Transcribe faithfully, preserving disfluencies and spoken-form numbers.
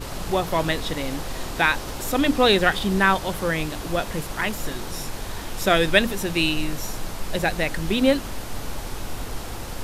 worthwhile mentioning that some employers are actually now offering workplace I S As. So the benefits of these is that they're convenient,